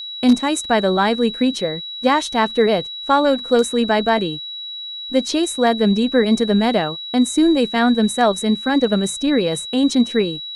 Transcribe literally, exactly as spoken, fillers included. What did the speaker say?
enticed by the lively creature, dashed after it, followed closely by Buddy. The chase led them deeper into the meadow, and soon they found themselves in front of a mysterious, ancient tree.